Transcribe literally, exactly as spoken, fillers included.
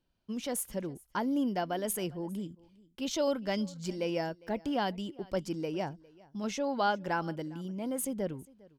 ವಂಶಸ್ಥರು ಅಲ್ಲಿಂದ ವಲಸೆ ಹೋಗಿ ಕಿಶೋರ್‌ಗಂಜ್ ಜಿಲ್ಲೆಯ ಕಟಿಯಾದಿ ಉಪಜಿಲ್ಲೆಯ ಮೊಶೊವಾ ಗ್ರಾಮದಲ್ಲಿ ನೆಲೆಸಿದರು.